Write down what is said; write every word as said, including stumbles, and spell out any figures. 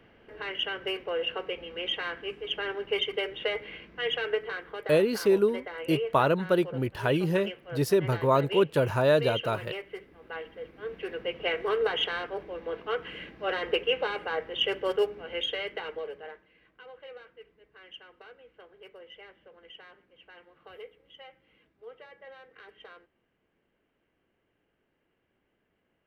پنجشنبه بارش‌ها به نیمه شرقی کشورمون کشیده میشه. پنجشنبه تنها एरिसेलु एक पारंपरिक मिठाई है जिसे भगवान को चढ़ाया जाता है। جنوب کرمان و شرق و هرمزگان بارندگی و وزش باد و کاهش دما رو دارن. اواخر وقت روز پنجشنبه میسامحه بارشی از استان شرق کشورمون خارج میشه. مجددا از شنبه